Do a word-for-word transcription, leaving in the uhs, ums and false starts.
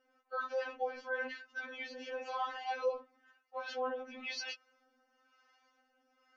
Her boyfriend, the musician John L., was one of the musicians.